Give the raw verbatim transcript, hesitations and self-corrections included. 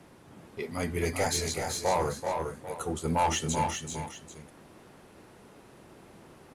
It may be the gases that are firing that cause the Martians in.